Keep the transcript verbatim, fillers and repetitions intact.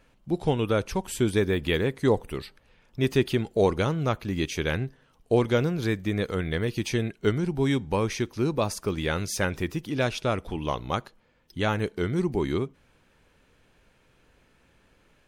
Bu konuda çok söze de gerek yoktur. Nitekim organ nakli geçiren, organın reddini önlemek için ömür boyu bağışıklığı baskılayan sentetik ilaçlar kullanmak, yani ömür boyu